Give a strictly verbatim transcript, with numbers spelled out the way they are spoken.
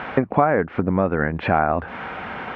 inquired for the mother and child.